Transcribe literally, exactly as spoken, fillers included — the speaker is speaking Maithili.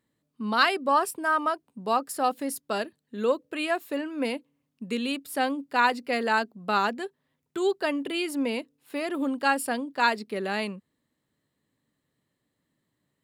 माय बॉस नामक बॉक्स ऑफिस पर लोकप्रिय फिल्ममे दिलीप सङ्ग काज कयलाक बाद टू कंट्रीजमे फेर हुनका सङ्ग काज कयलनि।